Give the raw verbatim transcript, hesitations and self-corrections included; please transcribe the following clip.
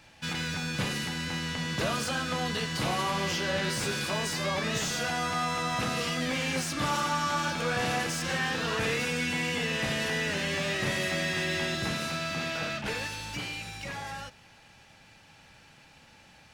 Dans un monde étrange, elle se transforme et change. Miss Margaret stand read.